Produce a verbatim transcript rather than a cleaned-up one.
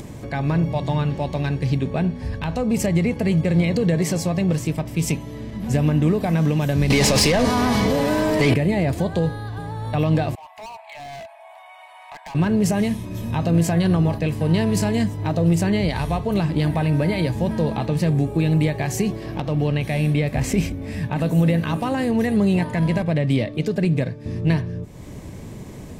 rekaman potongan-potongan kehidupan, atau bisa jadi triggernya itu dari sesuatu yang bersifat fisik. Zaman dulu karena belum ada media sosial, triggernya ya foto. Kalau nggak foto ya rekaman misalnya, atau misalnya nomor teleponnya misalnya, atau misalnya ya apapun lah, yang paling banyak ya foto, atau misalnya buku yang dia kasih, atau boneka yang dia kasih, atau kemudian apalah yang kemudian mengingatkan kita pada dia, itu trigger. Nah,